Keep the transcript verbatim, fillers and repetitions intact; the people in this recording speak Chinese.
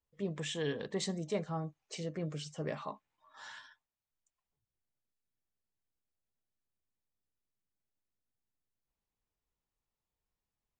并不是对身体健康，其实并不是特别好。